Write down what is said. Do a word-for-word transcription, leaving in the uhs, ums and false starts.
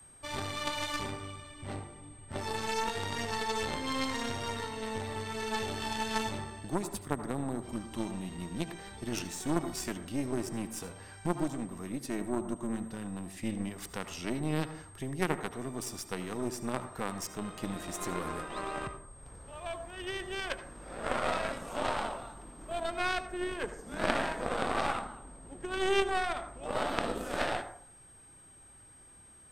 Гость программы «Культурный дневник» – режиссер Сергей Лазница. Мы будем говорить о его документальном фильме «Вторжение», премьера которого состоялась на Каннском кинофестивале. Слава Украине! Слава нации! Украина!